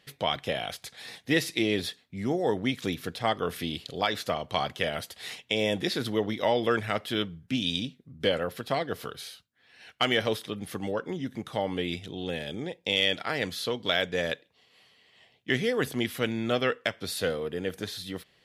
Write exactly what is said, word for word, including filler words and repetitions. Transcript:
podcast. This is your weekly photography lifestyle podcast, and this is where we all learn how to be better photographers. I'm your host, Linford Morton. You can call me Lynn, and I am so glad that you're here with me for another episode. And if this is your